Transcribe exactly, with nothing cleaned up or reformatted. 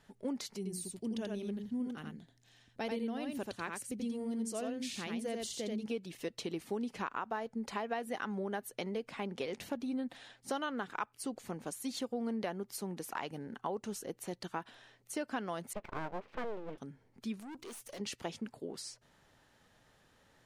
und den Subunternehmen nun an. Bei den neuen Vertragsbedingungen sollen Scheinselbstständige, die für Telefonica arbeiten, teilweise am Monatsende kein Geld verdienen, sondern nach Abzug von Versicherungen, der Nutzung des eigenen Autos et cetera circa neunzig Euro verlieren. Die Wut ist entsprechend groß.